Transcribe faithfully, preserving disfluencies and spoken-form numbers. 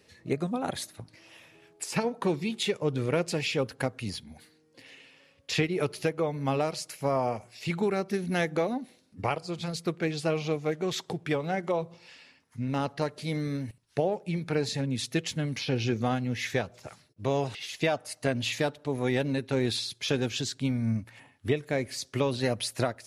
jego malarstwo. Całkowicie odwraca się od kapizmu, czyli od tego malarstwa figuratywnego, bardzo często pejzażowego, skupionego na takim poimpresjonistycznym przeżywaniu świata. Bo świat, ten świat powojenny to jest przede wszystkim wielka eksplozja abstrakcji.